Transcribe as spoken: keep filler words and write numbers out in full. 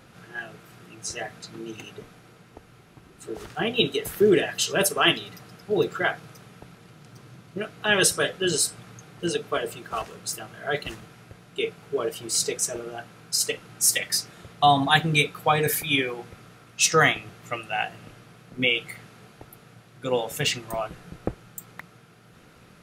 have the exact need. Food. I need to get food, actually. That's what I need. Holy crap. You know, I have a sp there's a, there's a, quite a few cobwebs down there. I can get quite a few sticks out of that. Stick, sticks. Um, I can get quite a few string from that and make a good old fishing rod.